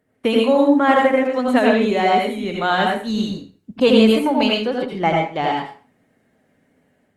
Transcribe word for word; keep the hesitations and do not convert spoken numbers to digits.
tengo un mar de responsabilidades y demás, y que en ese momento la, la,